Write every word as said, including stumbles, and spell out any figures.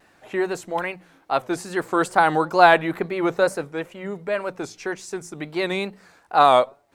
Here this morning. Uh, if this is your first time, we're glad you could be with us. If, if you've been with this church since the beginning, uh,